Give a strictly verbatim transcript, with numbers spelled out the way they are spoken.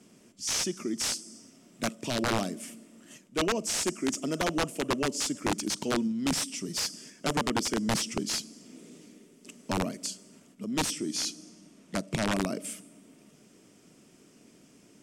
secrets that power life. The word secrets, another word for the word secret is called mysteries. Everybody say mysteries. All right. The mysteries that power life.